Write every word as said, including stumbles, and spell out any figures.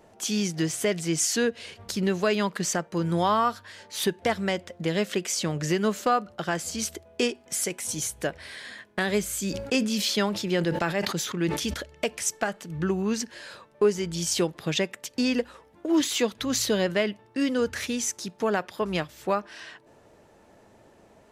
de celles et ceux qui, ne voyant que sa peau noire, se permettent des réflexions xénophobes, racistes et sexistes. Un récit édifiant qui vient de paraître sous le titre Expat Blues aux éditions Project Hill, où surtout se révèle une autrice qui, pour la première fois,